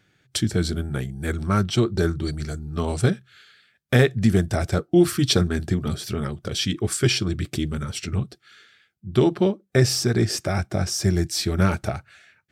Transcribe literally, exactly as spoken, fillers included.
duemilanove. Nel maggio del duemilanove è diventata ufficialmente un'astronauta. She officially became an astronaut dopo essere stata selezionata